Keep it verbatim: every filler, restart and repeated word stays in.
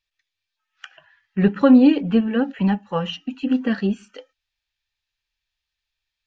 Le premier développe une approche utilitariste.